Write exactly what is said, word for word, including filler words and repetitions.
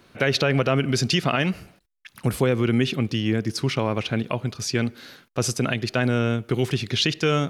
Gleich steigen wir damit ein bisschen tiefer ein. Und vorher würde mich und die, die Zuschauer wahrscheinlich auch interessieren, was ist denn eigentlich deine berufliche Geschichte